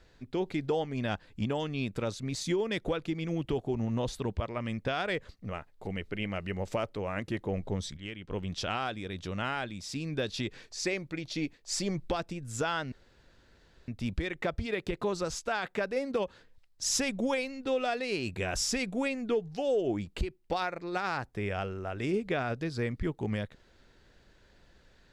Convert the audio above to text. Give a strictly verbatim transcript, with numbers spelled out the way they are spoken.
che domina in ogni trasmissione, qualche minuto con un nostro parlamentare, ma come prima abbiamo fatto anche con consiglieri provinciali, regionali, sindaci, semplici simpatizzanti, per capire che cosa sta accadendo seguendo la Lega, seguendo voi che parlate alla Lega, ad esempio come